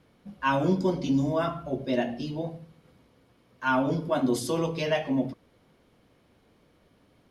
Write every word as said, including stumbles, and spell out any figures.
aún continúa operativo, aun cuando solo queda como